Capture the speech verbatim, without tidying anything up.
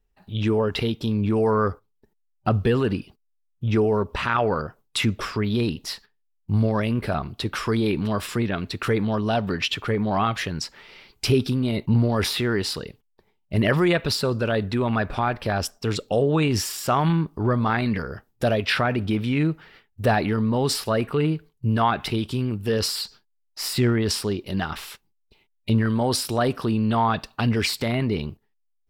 you're taking your ability, your power to create more income, to create more freedom, to create more leverage, to create more options, taking it more seriously. And every episode that I do on my podcast, there's always some reminder that I try to give you that you're most likely not taking this seriously enough. And you're most likely not understanding